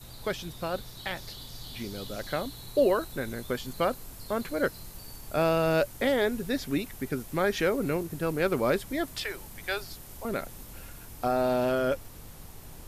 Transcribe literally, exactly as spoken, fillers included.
questionspod at gmail dot com or ninety-nine questions pod on Twitter. Uh, and this week, because it's my show and no one can tell me otherwise, we have two, because why not? Uh,